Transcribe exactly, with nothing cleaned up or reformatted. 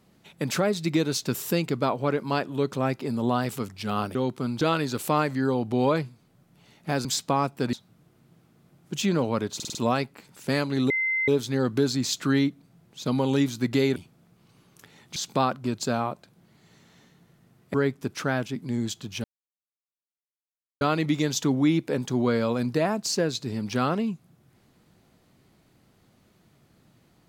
and tries to get us to think about what it might look like in the life of Johnny. Open. Johnny's a five-year-old boy, has a spot that he's, but you know what it's like. Family lives near a busy street. Someone leaves the gate. Spot gets out. Break the tragic news to Johnny. Johnny begins to weep and to wail, and Dad says to him, Johnny,